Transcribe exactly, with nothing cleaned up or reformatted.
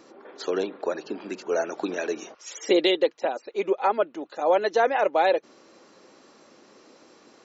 sauran kwanakin da ke ranakun ya rage. Sai dai Dakta Sa'idu Ahmad Dukawa na Jami'ar Bayero